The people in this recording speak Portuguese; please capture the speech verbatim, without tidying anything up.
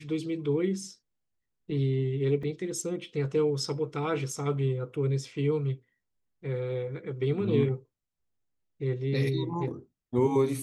de dois mil e dois e ele é bem interessante. Tem até o Sabotagem, sabe? Atua nesse filme. É, é bem Hum. maneiro. É, Ele, ele- eu, eu,